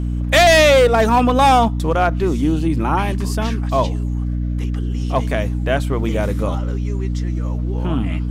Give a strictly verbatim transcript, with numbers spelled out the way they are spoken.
Hey, like Home Alone. So what I do? Use these lines or something? Oh. Okay, that's where we gotta go. Hmm.